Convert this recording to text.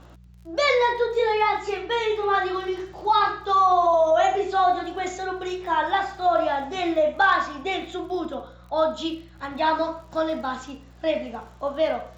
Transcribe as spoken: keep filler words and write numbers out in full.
Bella a tutti ragazzi e ben ritrovati con il quarto episodio di questa rubrica, la storia delle basi del Subbuteo. Oggi andiamo con le basi replica, ovvero